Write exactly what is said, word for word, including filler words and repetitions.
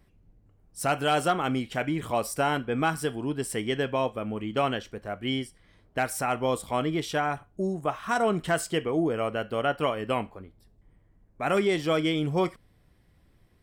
صدر اعظم امیرکبیر خواستند به محض ورود سید باب و مریدانش به تبریز در سربازخانه شهر او و هر آن کس که به او ارادت دارد را اعدام کنید. برای اجرای این حکم